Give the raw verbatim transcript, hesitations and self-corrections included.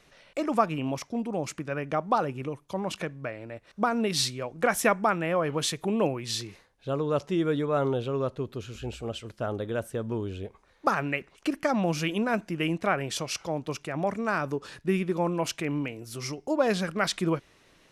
E lo faghimmos con un ospite del Gabbale che lo conosce bene, Bannesio. Grazie a Banne oggi può essere con noi. Saluto a te Giovanni, saluto a tutti su Sinsuna Soltanto, grazie a voi. Banne, cercamos innanti di entrare in sos contos che ha mornato di riconoscere mezzo, o per essere nascido